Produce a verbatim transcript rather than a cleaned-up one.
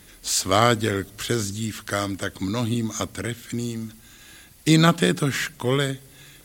sváděl k přezdívkám tak mnohým a trefným, i na této škole